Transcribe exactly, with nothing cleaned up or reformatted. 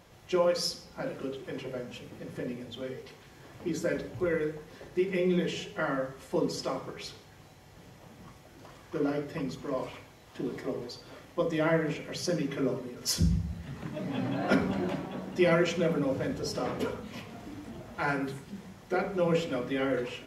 Joyce had a good intervention in Finnegan's Wake. He said, where the English are full stoppers, they like things brought to a close, but the Irish are semi-colonials. The Irish never know when to stop. And that notion of the Irish